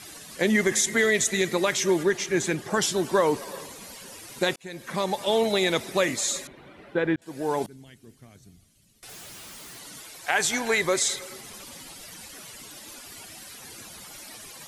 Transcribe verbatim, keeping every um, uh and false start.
and you've experienced the intellectual richness and personal growth that can come only in a place that is the world in microcosm. As you leave us,